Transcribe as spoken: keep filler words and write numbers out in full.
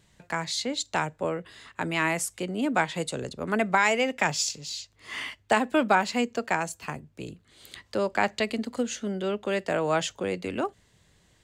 কাজ শেষ, তারপর আমি আয়াসকে নিয়ে বাসায় চলে যাব, মানে বাইরের কাজ শেষ, তারপর বাসায় তো কাজ থাকবেই। তো কাজটা কিন্তু খুব সুন্দর করে তারা ওয়াশ করে দিল।